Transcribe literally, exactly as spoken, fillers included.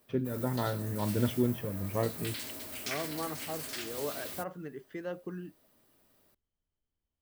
شيلني قال احنا ما عندناش ونش ولا مش عارف ايه. اه بمعنى حرفي. هو تعرف ان الافيه ده كل